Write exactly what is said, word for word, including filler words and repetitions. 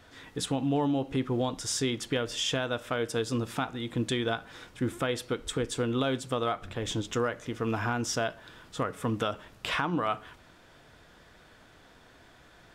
It's what more and more people want to see, to be able to share their photos, and the fact that you can do that through Facebook, Twitter, and loads of other applications directly from the handset, sorry, from the camera.